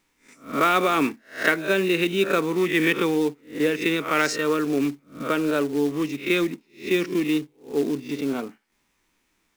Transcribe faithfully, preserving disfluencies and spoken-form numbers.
baba am taggal le heji kabaruji météo yaltini parasewal mum bangal gobuji kewdi sertuli o udditingal